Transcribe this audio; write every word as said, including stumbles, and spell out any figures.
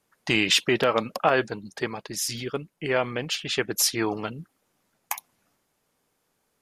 Die späteren Alben thematisieren eher menschliche Beziehungen.